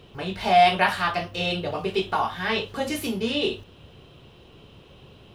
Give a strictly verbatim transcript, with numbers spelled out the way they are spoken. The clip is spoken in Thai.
ไม่แพงราคากันเองเดี๋ยวบอลไปติดต่อให้เพื่อนชื่อซินดี้